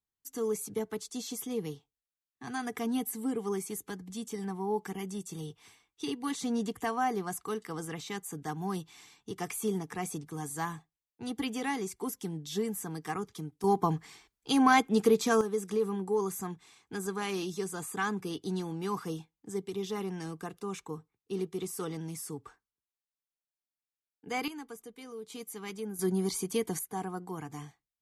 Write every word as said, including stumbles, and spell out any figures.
чувствовала себя почти счастливой. Она, наконец, вырвалась из-под бдительного ока родителей. Ей больше не диктовали, во сколько возвращаться домой и как сильно красить глаза. Не придирались к узким джинсам и коротким топам. И мать не кричала визгливым голосом, называя ее засранкой и неумехой за пережаренную картошку или пересоленный суп. Дарина поступила учиться в один из университетов старого города.